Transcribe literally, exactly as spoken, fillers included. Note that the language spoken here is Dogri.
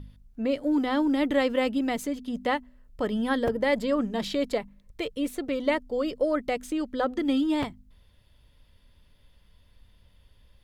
में हुनै हुनै ड्राइवरै गी मैसेज कीता ऐ पर इ'यां लगदा ऐ जे ओह् नशे च ऐ ते इस बेल्लै कोई होर टैक्सी उपलब्ध नेईं ऐ।